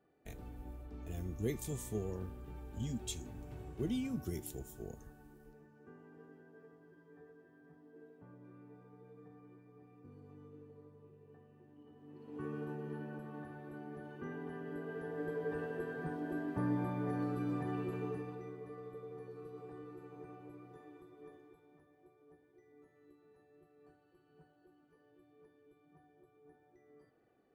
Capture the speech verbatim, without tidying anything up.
And I'm grateful for YouTube. What are you grateful for?